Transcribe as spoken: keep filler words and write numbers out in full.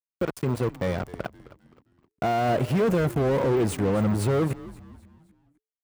But it seems okay after that. Uh, hear therefore, O Israel, and observe